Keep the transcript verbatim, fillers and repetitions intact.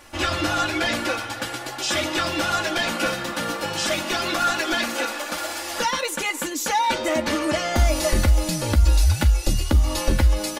Baby's kissing, shake that booty.